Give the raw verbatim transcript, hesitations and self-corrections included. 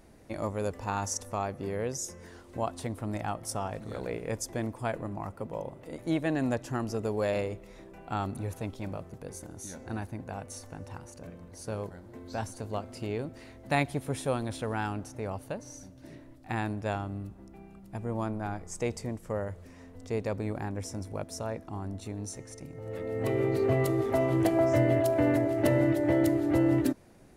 Over the past five years, watching from the outside, really, it's been quite remarkable, even in the terms of the way um, you're thinking about the business. Yeah. And I think that's fantastic. So best of luck to you. Thank you for showing us around the office. And um, everyone, uh, stay tuned for J W Anderson's website on June sixteenth.